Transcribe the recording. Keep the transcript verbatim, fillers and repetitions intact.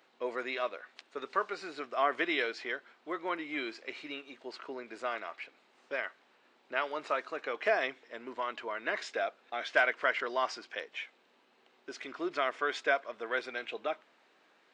over the other. For the purposes of our videos here, we're going to use a heating equals cooling design option. There. Now once I click OK and move on to our next step, our static pressure losses page. This concludes our first step of the residential duct.